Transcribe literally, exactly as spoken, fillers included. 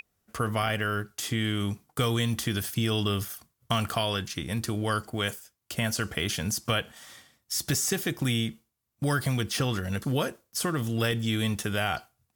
provider to go into the field of oncology and to work with cancer patients, but specifically working with children. What sort of led you into that